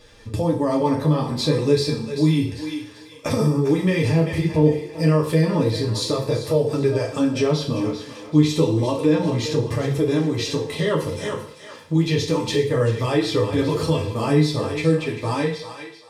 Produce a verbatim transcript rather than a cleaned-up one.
point where I want to come out and say, listen, we we may have people in our families and stuff that fall under that unjust mode. We still love them, we still pray for them, we still care for them. We just don't take our advice or biblical advice or church advice